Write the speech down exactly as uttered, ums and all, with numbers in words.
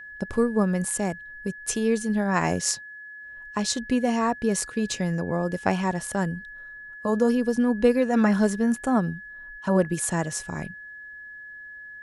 The poor woman said, with tears in her eyes, "I should be the happiest creature in the world if I had a son. Although he was no bigger than my husband's thumb, I would be satisfied."